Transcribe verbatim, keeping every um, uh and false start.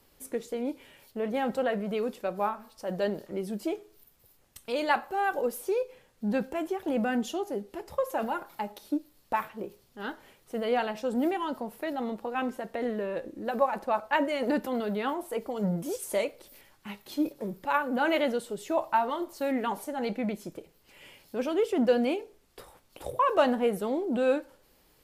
Ce que je t'ai mis le lien autour de la vidéo, tu vas voir, ça te donne les outils. Et la peur aussi de ne pas dire les bonnes choses et de ne pas trop savoir à qui parler. Hein. C'est d'ailleurs la chose numéro un qu'on fait dans mon programme qui s'appelle le laboratoire A D N de ton audience et qu'on dissèque à qui on parle dans les réseaux sociaux avant de se lancer dans les publicités. Aujourd'hui, je vais te donner trois bonnes raisons de